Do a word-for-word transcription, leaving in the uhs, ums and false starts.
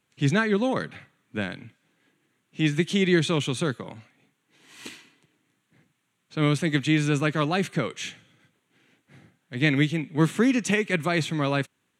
He's not your Lord, then. He's the key to your social circle. Some of us think of Jesus as like our life coach. Again, we can, we're free to take advice from our life.